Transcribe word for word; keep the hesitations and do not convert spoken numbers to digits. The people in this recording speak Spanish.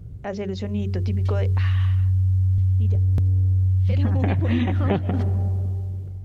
hacer el sonidito típico de ah, y ya. El pingüino.